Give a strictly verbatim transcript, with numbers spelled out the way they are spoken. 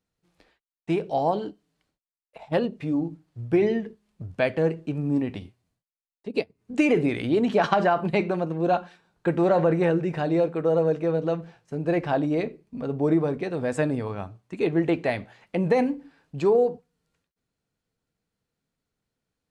They all help you build better immunity. ठीक है, धीरे धीरे, ये नहीं कि आज आपने एकदम मतलब पूरा कटोरा भर के हल्दी खा लिया और कटोरा भर के मतलब संतरे खा लिए, मतलब बोरी भर के, तो वैसा नहीं होगा. ठीक है, it will take time. And then जो